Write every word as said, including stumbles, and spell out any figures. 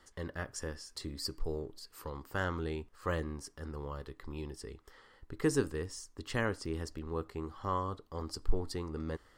and access to support from family, friends, and the wider community. Because of this, the charity has been working hard on supporting the men-